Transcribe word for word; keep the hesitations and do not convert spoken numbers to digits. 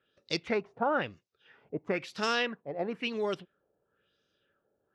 It takes time. It takes time, and anything worth